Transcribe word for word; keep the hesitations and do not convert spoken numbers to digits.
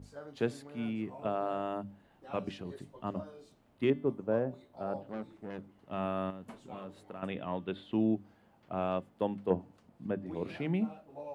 český uh, Babišovci. Áno. Tieto dve uh, členské uh, strany ALDE sú uh, v tomto medzi horšími.